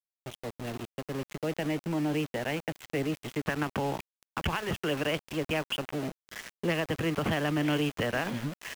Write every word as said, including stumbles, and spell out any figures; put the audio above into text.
αυτό την αλήθεια. Το λεξικό ήταν έτοιμο νωρίτερα, είχα καθυστερήσεις, ήταν από, από άλλες πλευρές, γιατί άκουσα που λέγατε πριν το θέλαμε νωρίτερα. Mm-hmm.